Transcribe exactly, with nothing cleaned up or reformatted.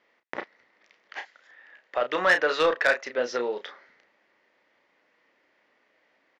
Подумай, дозор, как тебя зовут.